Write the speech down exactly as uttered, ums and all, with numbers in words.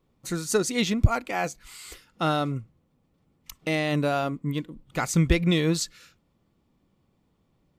Association podcast. Um, and um, you know, got some big news.